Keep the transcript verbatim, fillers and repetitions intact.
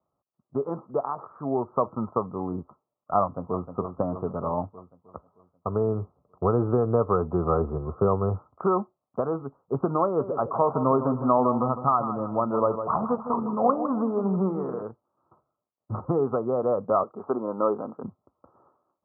the the actual substance of the leak, I don't think was substantive at all. I mean, when is there never a diversion? You feel me? True. That is, it's annoying. I call it the noise engine all the time and then wonder, like, why is it so noisy in here? It's like, yeah, that dog, you're sitting in a noise engine.